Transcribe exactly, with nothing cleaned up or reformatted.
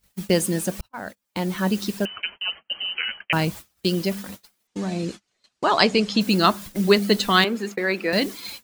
business apart? And how do you keep it by being different? Right. Well, I think keeping up with the times is very good.